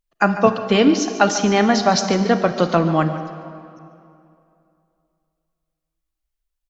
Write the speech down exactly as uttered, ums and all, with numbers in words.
En poc temps, el cinema es va estendre per tot el món.